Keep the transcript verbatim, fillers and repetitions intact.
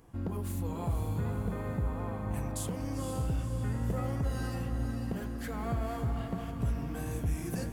will fall, and tomorrow may not come, but maybe the